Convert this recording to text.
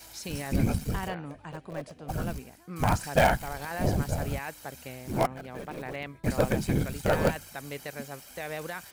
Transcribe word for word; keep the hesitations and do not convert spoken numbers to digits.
Sí, ara, ara no, ara comença tot molt aviat. Massa aviat, a vegades massa aviat, perquè bueno, ja ho parlarem, però la sexualitat també té res a, té a veure